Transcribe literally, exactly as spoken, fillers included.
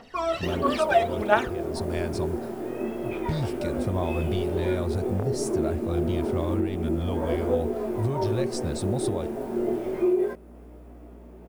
Men som er en sånn beacon for meg av en bil, det er altså et mesterverk av en bil fra Raymond Loewy og Virgil Exner, som også var